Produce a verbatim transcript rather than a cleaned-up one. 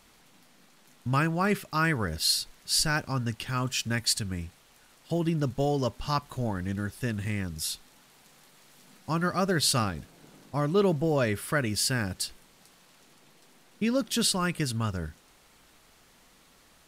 My wife Iris sat on the couch next to me, holding the bowl of popcorn in her thin hands. On her other side, our little boy Freddie sat. He looked just like his mother.